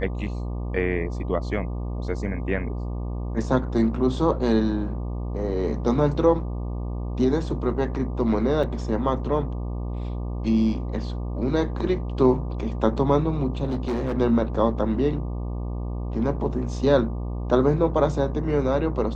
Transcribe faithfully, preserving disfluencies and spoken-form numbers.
X eh, situación. No sé si me entiendes. Exacto, incluso el eh, Donald Trump tiene su propia criptomoneda que se llama Trump y es una cripto que está tomando mucha liquidez en el mercado también. Tiene potencial, tal vez no para hacerte millonario, pero